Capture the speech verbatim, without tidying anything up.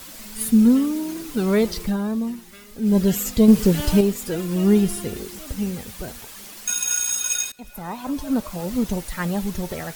Smooth, rich caramel, and the distinctive taste of Reese's peanut butter. If Sarah hadn't told Nicole, who told Tanya, who told Erica,